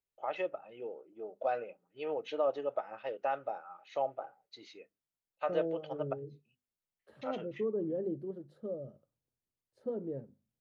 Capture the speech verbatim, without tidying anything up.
滑雪板有有关联吗？因为我知道这个板还有单板啊、双板这些，它在不同的板型。差不多的原理都是侧侧面